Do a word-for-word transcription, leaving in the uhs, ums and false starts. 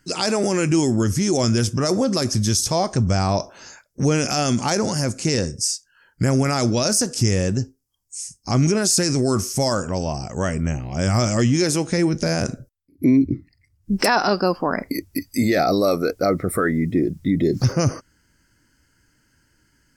I don't want to do a review on this, but I would like to just talk about when um, I don't have kids. Now, when I was a kid, I'm going to say the word fart a lot right now. Are you guys okay with that? Go, I'll go for it. Yeah, I love it. I would prefer you did. You did.